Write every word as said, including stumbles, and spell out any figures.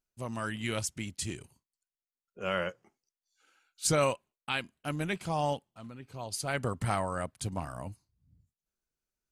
of them are U S B two. All right. So I'm I'm gonna call I'm gonna call CyberPower up tomorrow.